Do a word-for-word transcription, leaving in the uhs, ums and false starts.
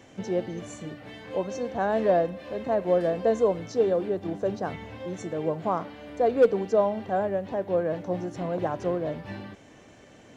连接彼此。我们是台湾人跟泰国人，但是我们借由阅读分享彼此的文化，在阅读中，台湾人、泰国人同时成为亚洲人。